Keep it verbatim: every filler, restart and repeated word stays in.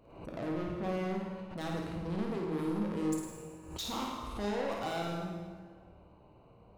everything. Now the community room is chock full of